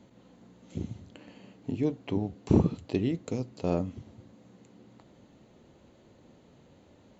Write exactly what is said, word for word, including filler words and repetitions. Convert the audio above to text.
ютуб три кота